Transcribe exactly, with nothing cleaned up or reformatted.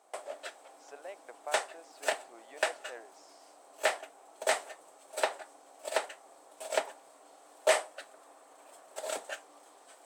Select the fastest way to Yunus Terrace.